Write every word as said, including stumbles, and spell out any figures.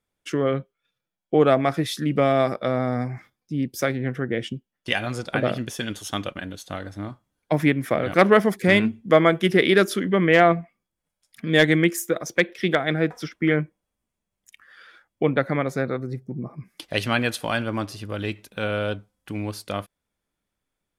oder mache ich lieber äh, die Psychic Interrogation? Die anderen sind eigentlich oder, ein bisschen interessant am Ende des Tages, ne? Auf jeden Fall. Ja. Gerade Wrath of Kane, mhm. weil man geht ja eh dazu über, mehr, mehr gemixte Aspektkrieger-Einheiten zu spielen. Und da kann man das halt relativ gut machen. Ja, ich meine jetzt vor allem, wenn man sich überlegt, äh, du musst da